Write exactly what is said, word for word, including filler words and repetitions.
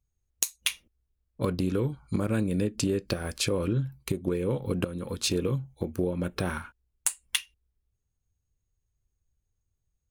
Odilo ma rangine tye tar col kigweyo odonyo ocelo obwo matar.